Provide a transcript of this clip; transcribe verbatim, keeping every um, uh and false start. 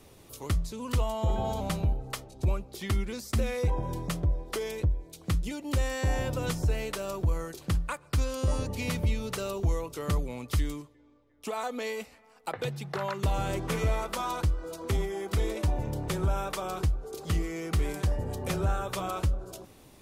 For too long, want you to stay, babe. You'd never say the word. I could give you the world, girl, won't you try me? I bet you gon' like it. Lava, yeah, me, lava, yeah, me, lava.